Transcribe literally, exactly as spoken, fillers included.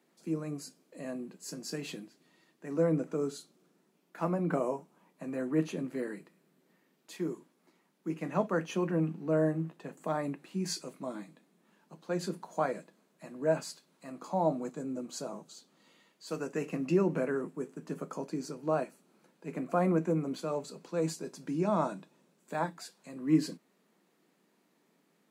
feelings and sensations, they learn that those come and go, and they're rich and varied. Two, we can help our children learn to find peace of mind, a place of quiet and rest and calm within themselves, so that they can deal better with the difficulties of life. They can find within themselves a place that's beyond facts and reason.